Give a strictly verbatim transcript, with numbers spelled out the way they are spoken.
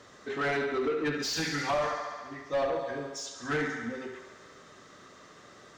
They granted the Litany of the Sacred Heart, and he thought, okay, that's great, another